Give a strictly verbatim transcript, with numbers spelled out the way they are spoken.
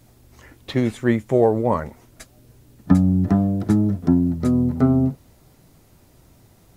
two, three, four, one.